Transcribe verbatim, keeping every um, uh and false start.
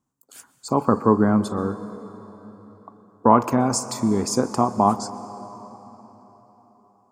Software programs are broadcast to a set-top box